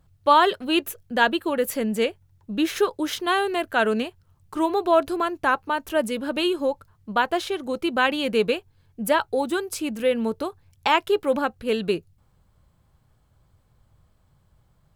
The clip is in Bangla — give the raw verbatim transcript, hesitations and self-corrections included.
পার্ল উইৎজ দাবি করেছেন যে বিশ্ব উষ্ণায়নের কারণে ক্রমবর্ধমান তাপমাত্রা যেভাবেই হোক বাতাসের গতি বাড়িয়ে দেবে, যা ওজোন ছিদ্রের মতো একই প্রভাব ফেলবে।